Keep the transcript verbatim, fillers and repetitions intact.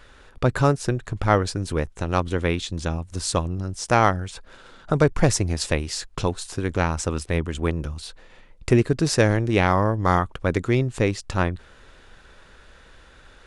by constant comparisons with and observations of the sun and stars, and by pressing his face close to the glass of his neighbours' windows, till he could discern the hour marked by the green-faced time